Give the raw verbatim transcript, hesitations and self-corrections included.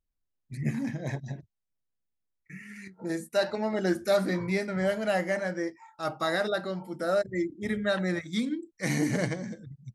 Está como me lo está vendiendo, me dan unas ganas de apagar la computadora e irme a Medellín.